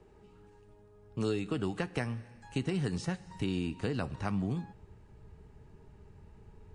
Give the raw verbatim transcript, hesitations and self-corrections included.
Người có đủ các căn, khi thấy hình sắc thì khởi lòng tham muốn.